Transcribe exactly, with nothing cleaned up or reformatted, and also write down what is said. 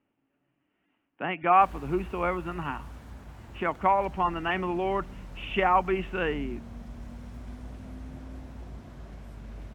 Thank God for the whosoever's in the house. Shall call upon the name of the Lord, shall be saved.